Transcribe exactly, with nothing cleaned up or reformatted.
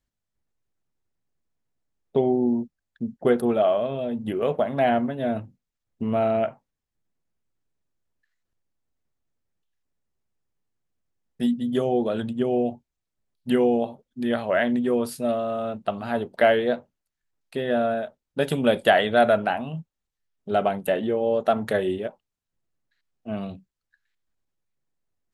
Tôi quê tôi là ở giữa Quảng Nam đó nha. Mà đi đi vô, gọi là đi vô, vô đi Hội An, đi vô ờ, tầm hai chục cây á. Cái ờ, nói chung là chạy ra Đà Nẵng là bằng chạy vô Tam Kỳ á. Ừ.